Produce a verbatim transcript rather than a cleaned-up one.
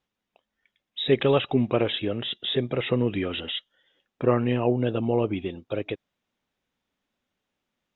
Sé que les comparacions sempre són odioses, però n'hi ha una de molt evident per aquest.